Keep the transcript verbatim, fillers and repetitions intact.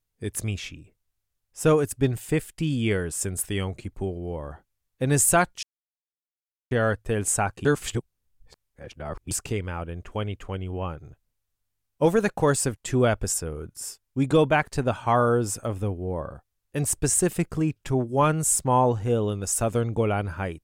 It's Mishi. So it's been fifty years since the Yom Kippur War. And as such, came out in twenty twenty-one. Over the course of two episodes, we go back to the horrors of the war, and specifically to one small hill in the southern Golan Heights,